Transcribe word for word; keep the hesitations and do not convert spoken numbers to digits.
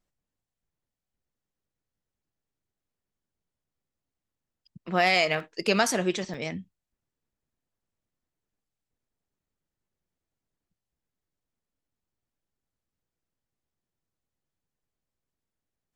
Bueno, ¿qué más a los bichos también?